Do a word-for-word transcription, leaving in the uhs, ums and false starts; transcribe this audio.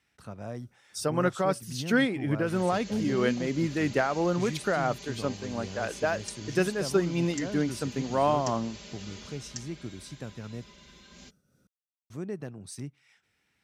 travail. Someone across the street who doesn't like you and maybe they dabble in witchcraft or something like that. That it doesn't necessarily mean that you're doing something wrong. Pour me préciser que le site internet venait d'annoncer